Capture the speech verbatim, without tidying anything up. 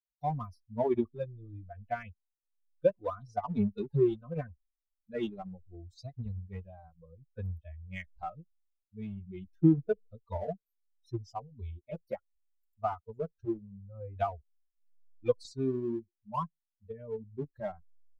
Thomas ngồi được lên người bạn trai. Kết quả giảo nghiệm tử thi nói rằng đây là một vụ sát nhân gây ra bởi tình trạng ngạt thở vì bị thương tích ở cổ, xương sống bị ép chặt và có vết thương nơi đầu. Luật sư Mark Del Duca